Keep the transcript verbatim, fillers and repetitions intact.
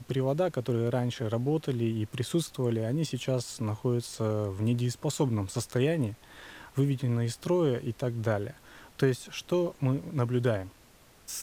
Привода, которые раньше работали и присутствовали, они сейчас находятся в недееспособном состоянии, выведены из строя и так далее. То есть, что мы наблюдаем?